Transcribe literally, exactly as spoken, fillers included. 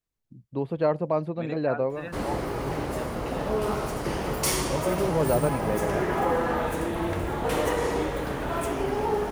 दो सौ चार सौ पाँच सौ तो मेरे निकल जाता ख्याल होगा। से सौ के नीचे तो नहीं जाएगा। सौ फिर भी बहुत ज़्यादा निकलेगा यार।